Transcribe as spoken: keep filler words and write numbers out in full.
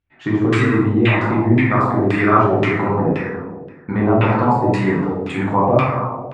J'ai choisi les billets en tribune parce que le tirage était complet. Mais l'important c'est de dire, tu ne crois pas ?